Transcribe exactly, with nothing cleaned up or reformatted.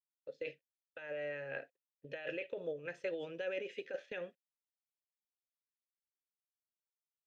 Entonces, para darle como una segunda verificación,